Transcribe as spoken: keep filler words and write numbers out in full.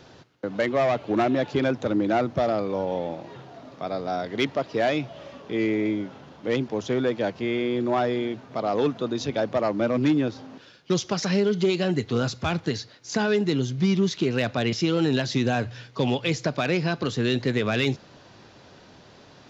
Vengo a vacunarme aquí en el terminal para, lo, para las gripas que hay y es imposible que aquí no hay para adultos, dice que hay para meros niños. Los pasajeros llegan de todas partes, saben de los virus que reaparecieron en la ciudad, como esta pareja procedente de Valencia.